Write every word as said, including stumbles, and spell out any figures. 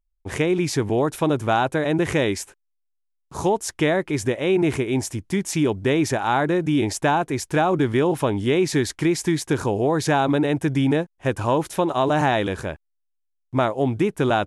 Evangelische woord van het water en de geest. Gods kerk is de enige institutie op deze aarde die in staat is trouw de wil van Jezus Christus te gehoorzamen en te dienen, het hoofd van alle heiligen. Maar om dit te laten